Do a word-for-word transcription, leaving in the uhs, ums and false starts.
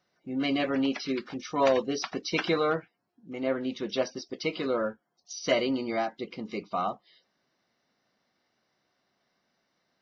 You may never need to control this particular, you may never need to adjust this particular setting in your apt config file.